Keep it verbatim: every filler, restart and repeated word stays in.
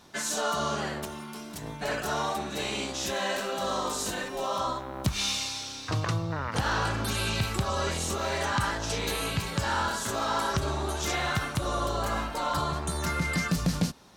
Sole per non vincerlo se può, darmi coi suoi raggi la sua luce ancora un po'.